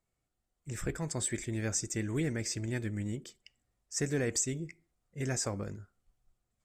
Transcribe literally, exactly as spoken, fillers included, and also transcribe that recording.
Il fréquente ensuite l'université Louis-et-Maximilien de Munich, celle de Leipzig et la Sorbonne.